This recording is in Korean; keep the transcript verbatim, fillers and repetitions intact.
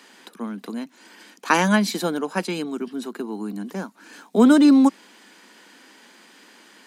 토론을 통해 다양한 시선으로 화제 인물을 분석해보고 있는데요. 오늘 인물